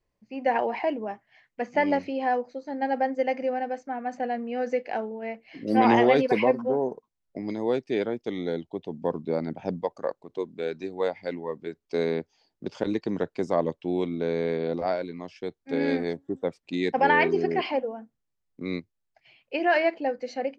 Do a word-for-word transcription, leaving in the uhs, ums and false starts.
مفيدة وحلوة، باتسلى إمم. فيها، وخصوصًا إن أنا بانزل أجري وأنا باسمع مثلًا music أو ومن نوع أغاني هوايتي باحبه. برضه ومن هوايتي قراية ال الكتب برضه، يعني باحب أقرأ كتب، دي هواية حلوة بت بتخلّيكِ مركّزة على طول، آه، العقل نشِط، إمم. في تفكير. طب أنا عندي فكرة حلوة، إمم. إيه رأيك لو تشاركني